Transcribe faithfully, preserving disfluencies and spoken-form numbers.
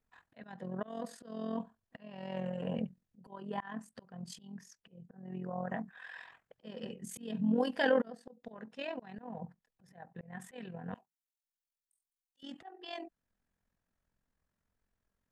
eh, Mato Grosso, eh, Goiás, Tocantins, que es donde vivo ahora. Eh, sí, es muy caluroso porque, bueno, o sea, plena selva, ¿no? Y también